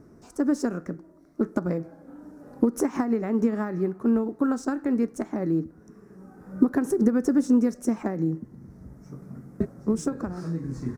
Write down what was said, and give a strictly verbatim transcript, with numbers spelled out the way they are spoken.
حتى باش نركب للطبيب. والتحاليل عندي غاليين، كل كل شهر كندير التحاليل، ما كنصيب دابا حتى باش ندير التحاليل. وشكرا.